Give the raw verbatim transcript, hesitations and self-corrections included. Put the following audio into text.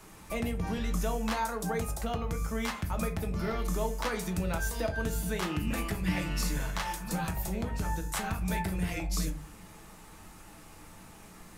And it really don't matter race, color, or creed. I make them girls go crazy when I step on the scene. Make them hate ya. Ride forward, drop the top, make them hate ya.